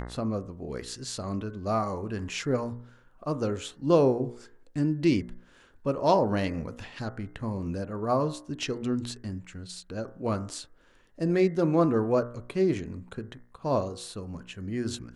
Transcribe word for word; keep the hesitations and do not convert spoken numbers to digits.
Some of the voices sounded loud and shrill, others low and deep, but all rang with a happy tone that aroused the children's interest at once and made them wonder what occasion could cause so much amusement.